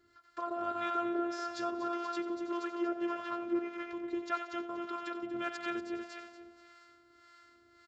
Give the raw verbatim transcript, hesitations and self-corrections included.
চারজন আন্তর্জাতিক ম্যাচ খেলেছে।